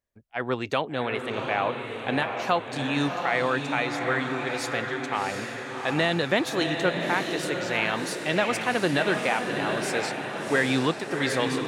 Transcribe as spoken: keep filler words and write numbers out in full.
I really don't know anything about, and that helped you prioritize where you were going to spend your time. And then eventually you took practice exams, and that was kind of another gap analysis where you looked at the results of